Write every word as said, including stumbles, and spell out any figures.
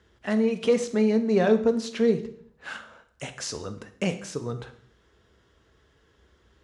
And he kissed me in the open street. Excellent, excellent.